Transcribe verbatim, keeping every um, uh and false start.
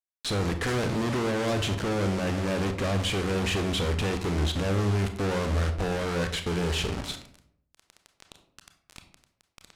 So the current meteorological and magnetic observations are taken as never before by polar expeditions.